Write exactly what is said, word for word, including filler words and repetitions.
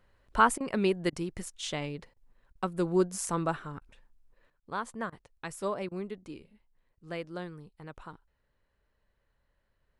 passing amid the deepest shade of the wood's sombre heart. Last night I saw a wounded deer, laid lonely and apart.